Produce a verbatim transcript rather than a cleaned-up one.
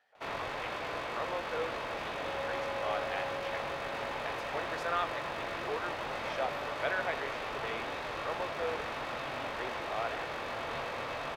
Promo code CrazyPod at checkout. That's twenty percent off any order. Shop for better hydration today. Promo code CrazyPod at